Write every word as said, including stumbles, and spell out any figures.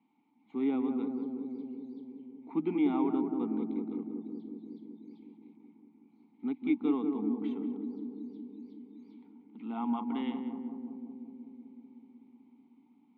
જોયા વગર ખુદની આવડત પર નક્કી કરો. નક્કી કરો તો મોક્ષ. એટલે આમ આપણે